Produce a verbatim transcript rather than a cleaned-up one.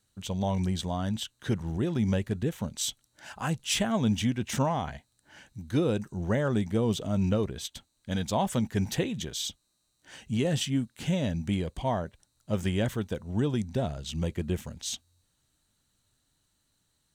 along these lines could really make a difference. I challenge you to try. Good rarely goes unnoticed, and it's often contagious. Yes, you can be a part of the effort that really does make a difference.